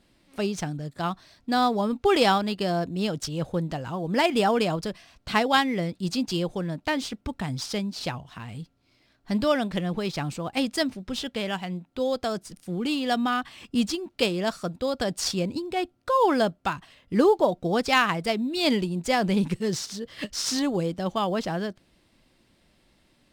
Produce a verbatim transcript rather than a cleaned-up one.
非常的高。那我们不聊那个没有结婚的了，我们来聊聊这台湾人已经结婚了，但是不敢生小孩。很多人可能会想说，哎，政府不是给了很多的福利了吗？已经给了很多的钱，应该够了吧？如果国家还在面临这样的一个思思维的话，我想这